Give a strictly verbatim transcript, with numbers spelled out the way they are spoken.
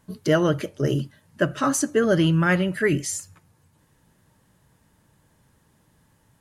delicately, the possibility might increase.